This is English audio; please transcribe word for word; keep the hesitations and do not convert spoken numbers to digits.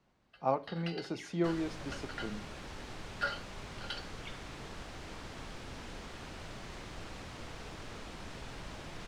Alchemy is a serious discipline.